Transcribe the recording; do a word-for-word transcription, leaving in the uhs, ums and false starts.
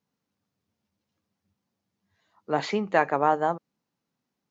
La cinta acabada va ser llançada a la venda.